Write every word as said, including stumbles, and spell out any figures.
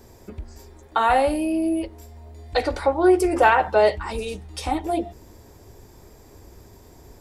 I I could probably do that, but I can't like